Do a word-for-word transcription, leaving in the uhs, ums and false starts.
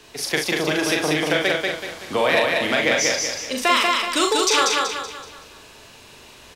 It's fifty-two minutes late for new traffic? Go ahead, you might guess. In fact, Google tells